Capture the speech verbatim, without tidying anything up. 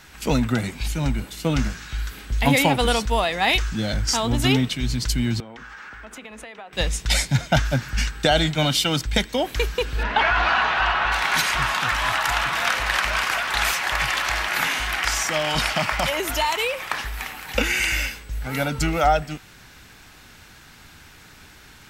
Feeling great. Feeling good. Feeling good. I I'm hear you focused. have a little boy, right? Yes. How old is he? Demetrius is two years old. What's he going to say about this? Daddy's going to show his pickle. So... Is Daddy? I got to do what I do.